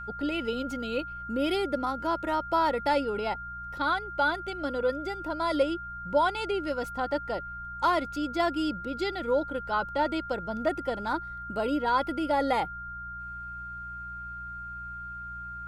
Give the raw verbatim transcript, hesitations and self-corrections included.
उक्कले range ने मेरे दमागा परा भार हटाई ओड़ेआ ऐ, खान पान ते मनोरंजन थमां लेई बौह्ने दी व्यवस्था तक्कर, हर चीजा गी बिजन रोक रकाबटा दे प्रबंधत करना बड़ी राहत दी गल्ल ऐ।